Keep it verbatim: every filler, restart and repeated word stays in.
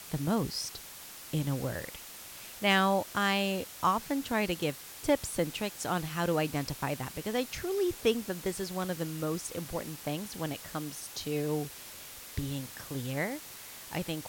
the most in a word. Now, I often try to give tips and tricks on how to identify that, because I truly think that this is one of the most important things when it comes to being clear. I think